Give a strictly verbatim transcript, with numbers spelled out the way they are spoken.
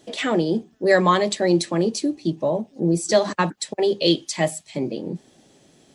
County, we are monitoring twenty-two people, and we still have twenty-eight tests pending.